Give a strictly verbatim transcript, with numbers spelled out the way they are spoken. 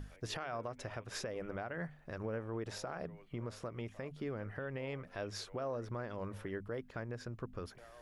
The child ought to have a say in the matter, and whatever we decide, you must let me thank you in her name as well as my own for your great kindness in proposing.